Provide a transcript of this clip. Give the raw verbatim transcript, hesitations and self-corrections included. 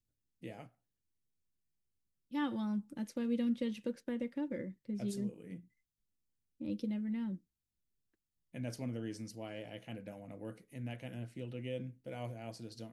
Yeah, Yeah, well, that's why we don't judge books by their cover, because you, absolutely. yeah, you can never know. And that's one of the reasons why I kind of don't want to work in that kind of field again. But I also just don't